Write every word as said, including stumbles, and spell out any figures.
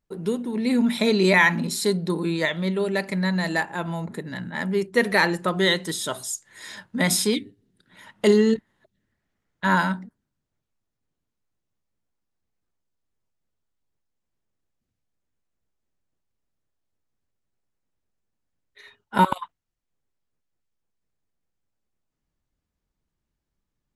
دول وليهم حيل يعني يشدوا ويعملوا، لكن انا لا، ممكن انا بترجع لطبيعة الشخص. ماشي. ال... آه. آه.